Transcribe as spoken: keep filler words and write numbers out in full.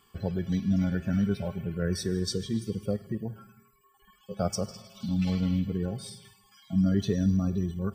public meeting in Letterkenny to talk about very serious issues that affect people. But that's it, no more than anybody else. I'm now to end my day's work.